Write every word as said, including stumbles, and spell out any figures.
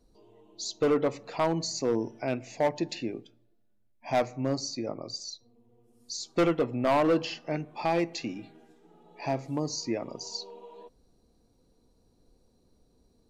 Spirit of counsel and fortitude, have mercy on us. Spirit of knowledge and piety, have mercy on us.